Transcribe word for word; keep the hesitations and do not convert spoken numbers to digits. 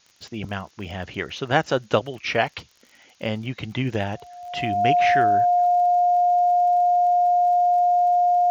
the amount we have here. So that's a double check, and you can do that to make sure